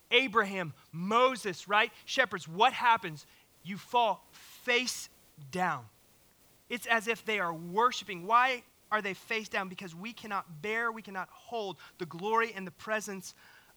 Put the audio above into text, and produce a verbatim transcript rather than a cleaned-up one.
Abraham, Moses, right? Shepherds, what happens? You fall face down. It's as if they are worshiping. Why are they face down? Because we cannot bear, we cannot hold the glory and the presence